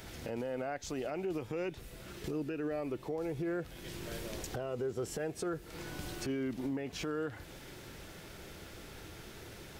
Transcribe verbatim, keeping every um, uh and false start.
And then actually under the hood, a little bit around the corner here, uh, there's a sensor to make sure